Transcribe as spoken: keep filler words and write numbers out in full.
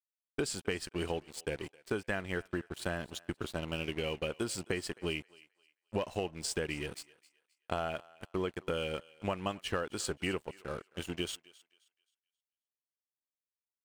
This is basically holding steady. It says down here three percent. It was two percent a minute ago, but this is basically what holding steady is. Uh, if we look at the one-month chart, this is a beautiful chart. As we just